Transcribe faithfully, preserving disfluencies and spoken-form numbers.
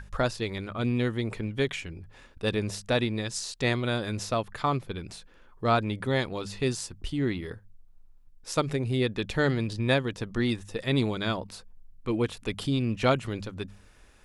pressing and unnerving conviction that in steadiness, stamina, and self-confidence, Rodney Grant was his superior, something he had determined never to breathe to anyone else, but which the keen judgment of the